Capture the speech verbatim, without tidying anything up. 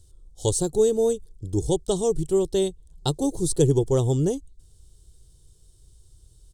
সঁচাকৈয়ে মই দুসপ্তাহৰ ভিতৰতে আকৌ খোজ কাঢ়িব পৰা হ'মনে?